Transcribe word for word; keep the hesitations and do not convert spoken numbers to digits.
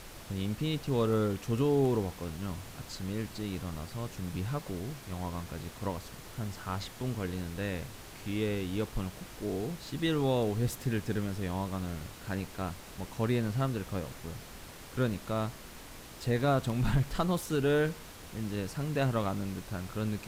인피니티 워를 조조로 봤거든요. 아침 일찍 일어나서 준비하고 영화관까지 걸어갔습니다. 한 사십 분 걸리는데 귀에 이어폰을 꽂고 시빌워 오에스티를 들으면서 영화관을 가니까 뭐 거리에는 사람들이 거의 없고요. 그러니까 제가 정말 타노스를 이제 상대하러 가는 듯한 그런 느낌